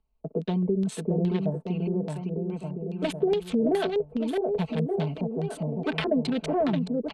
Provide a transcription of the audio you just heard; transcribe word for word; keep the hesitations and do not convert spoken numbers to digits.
The bending, slowly river, dealing river, dealing river. Miss Lucy, look, look, Catherine said. We're coming to a town.